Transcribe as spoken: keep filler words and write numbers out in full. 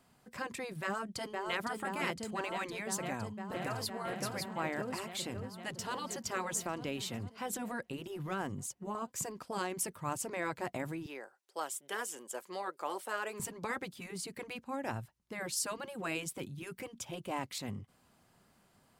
country vowed to never forget twenty-one years ago, but those words require action. The Tunnel to Towers Foundation has over eighty runs, walks, and climbs across America every year, plus dozens of more golf outings and barbecues you can be part of. There are so many ways that you can take action.